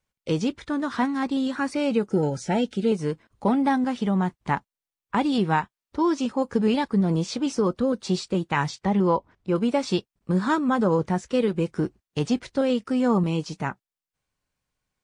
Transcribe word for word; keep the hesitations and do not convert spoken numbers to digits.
エジプトの反アリー派勢力を抑えきれず、混乱が広まった。アリーは、当時北部イラクの西ビスを統治していたアシュタルを呼び出し、ムハンマドを助けるべく、エジプトへ行くよう命じた。